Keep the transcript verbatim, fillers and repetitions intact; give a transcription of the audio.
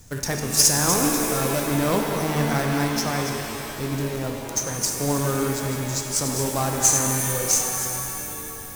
type of sound, uh, let me know, and I might try maybe doing a Transformers, maybe just some robotic sounding voice.